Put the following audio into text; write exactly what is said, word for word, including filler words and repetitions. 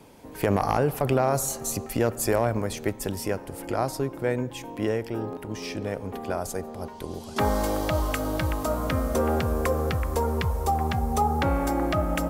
Die Firma Alpha Glas, seit vierzehn Jahren haben wir uns spezialisiert auf Glasrückwände, Spiegel, Duschen und Glasreparaturen.